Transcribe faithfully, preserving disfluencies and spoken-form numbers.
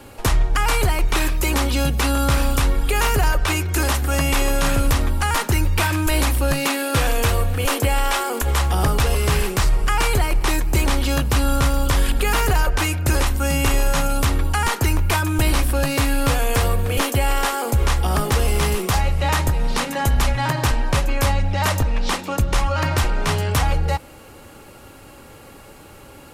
I like the things you do. Girl, I'll be good for you. I think I'm made for you. Girl, hold me down, always. I like the things you do. Girl, I'll be good for you. I think I'm made for you. Girl, hold me down, always. Write that thing, she not, not, baby, write that thing, she put the work in me, write that.